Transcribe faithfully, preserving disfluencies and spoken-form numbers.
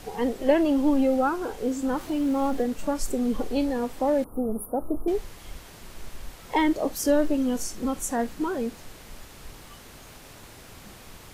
And learning who you are is nothing more than trusting your inner authority and stability and observing your not self-mind.